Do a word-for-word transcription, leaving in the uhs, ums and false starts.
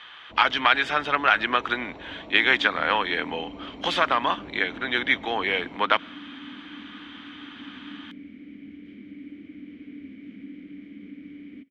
아주 많이 산 사람은 아니지만 그런 얘기가 있잖아요. 예, 뭐 호사다마, 예, 그런 얘기도 있고, 예, 뭐 나.